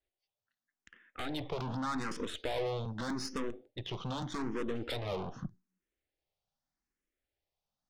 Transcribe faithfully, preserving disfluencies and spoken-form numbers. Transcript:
ani porównania z ospałą, gęstą i cuchnącą wodą kanałów.